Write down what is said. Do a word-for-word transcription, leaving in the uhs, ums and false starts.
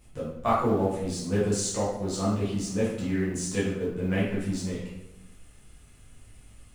The buckle of his leather stock was under his left ear instead of at the nape of his neck.